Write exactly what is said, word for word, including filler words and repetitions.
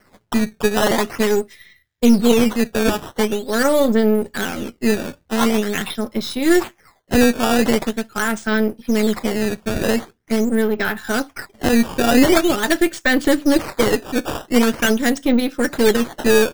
desire to engage with the rest of the world and um, you know, on international issues. And in college, I took a class on humanitarian affairs and really got hooked. And so I made a lot of expensive mistakes, which, you know, sometimes can be fortuitous to